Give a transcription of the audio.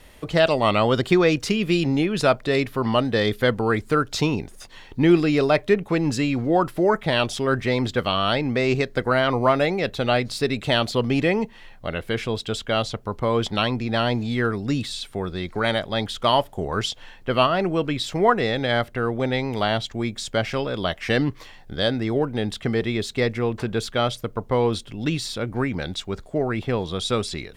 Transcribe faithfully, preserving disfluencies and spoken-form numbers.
Catalano with a Q A T V news update for Monday, February thirteenth. Newly elected Quincy Ward four Councillor James Devine may hit the ground running at tonight's City Council meeting when officials discuss a proposed ninety-nine year lease for the Granite Links Golf Course. Devine will be sworn in after winning last week's special election. Then the Ordinance Committee is scheduled to discuss the proposed lease agreements with Quarry Hills Associates.